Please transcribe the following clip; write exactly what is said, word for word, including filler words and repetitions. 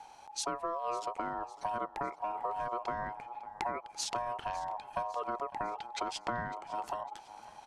Several years ago, I had a partner who had a dog. Part stayed hanged, and the other part just died, I thought.